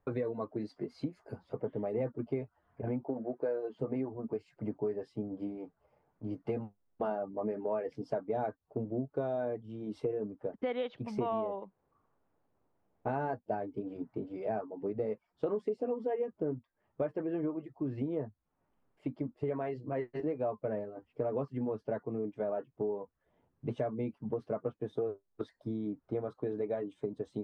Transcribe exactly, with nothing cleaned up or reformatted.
ver alguma coisa específica, só para ter uma ideia? Porque para mim, Cumbuca, eu sou meio ruim com esse tipo de coisa, assim, de, de ter uma, uma memória, assim, sabe? Ah, Cumbuca de cerâmica. Seria tipo que que seria? Bol. Ah, tá, entendi, entendi. Ah, uma boa ideia. Só não sei se ela usaria tanto. Eu acho que talvez um jogo de cozinha fique, seja mais, mais legal para ela. Acho que ela gosta de mostrar quando a gente vai lá, tipo, deixar meio que mostrar para as pessoas que tem umas coisas legais diferentes, assim.